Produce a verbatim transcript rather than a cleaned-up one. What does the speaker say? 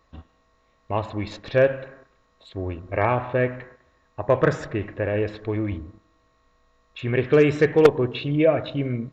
Má svůj střed, svůj ráfek a paprsky, které je spojují. Čím rychleji se kolo točí a čím